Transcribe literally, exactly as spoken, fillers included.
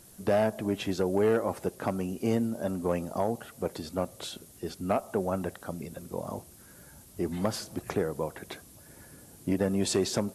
that which is aware of the coming in and going out, but is not is not the one that come in and go out. You must be clear about it. You then you say some